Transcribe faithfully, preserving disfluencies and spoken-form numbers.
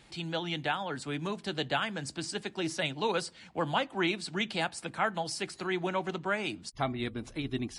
fifteen million dollars. We move to the Diamond, specifically Saint Louis, where Mike Reeves recaps the Cardinals' six three win over the Braves. Tommy Edmonds, eighth inning,